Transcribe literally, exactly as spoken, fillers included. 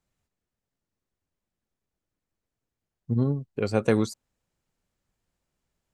Mm, o sea, ¿te gusta?